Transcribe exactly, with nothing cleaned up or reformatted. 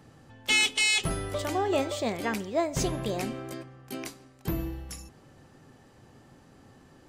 熊猫严选让你任性点。